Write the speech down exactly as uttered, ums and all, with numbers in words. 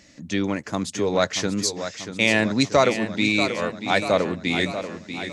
do when it comes to elections. And we thought it would be, or I thought it would be,